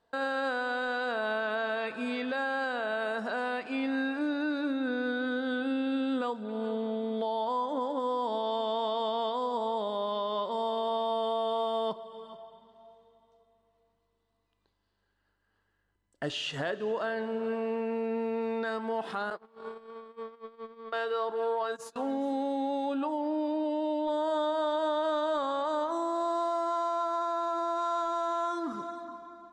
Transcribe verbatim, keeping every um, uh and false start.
إله إلا الله أشهد أن محمد رسول الله